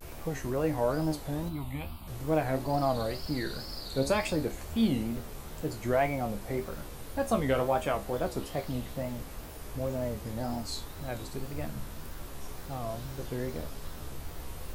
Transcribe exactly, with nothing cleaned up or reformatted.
push really hard on this pen, you'll get what I have going on right here. So it's actually the feed that's dragging on the paper. That's something you got to watch out for. That's a technique thing more than anything else. I just did it again. Um, but there you go.